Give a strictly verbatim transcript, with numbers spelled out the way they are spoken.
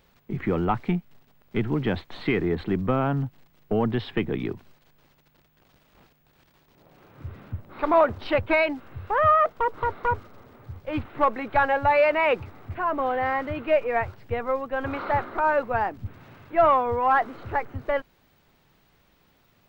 If you're lucky, it will just seriously burn or disfigure you. Come on, chicken! He's probably gonna lay an egg. Come on, Andy, get your act together or we're gonna miss that programme. You're all right, this tractor's better.